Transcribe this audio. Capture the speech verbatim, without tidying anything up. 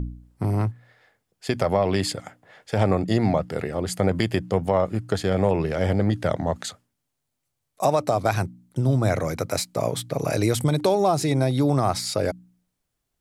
Mm-hmm. Sitä vaan lisää. Sehän on immateriaalista. Ne bitit on vaan ykkösiä ja nollia. Eihän ne mitään maksa. Avataan vähän numeroita tästä taustalla. Eli jos me nyt ollaan siinä junassa ja